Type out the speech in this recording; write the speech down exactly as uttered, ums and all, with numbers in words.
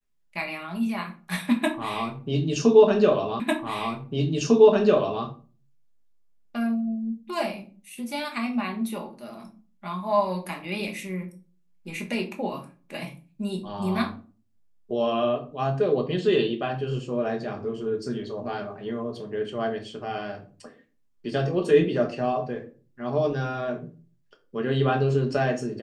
改良一下。啊，你你出国很久了吗？啊，你你出国很久了吗？嗯，对，时间还蛮久的，然后感觉也是也是被迫。对，你你呢？啊，我啊，对，我平时也一般就是说来讲都是自己做饭嘛，因为我总觉得去外面吃饭比较，我嘴比较挑，对。然后呢，我就一般都是在自己家。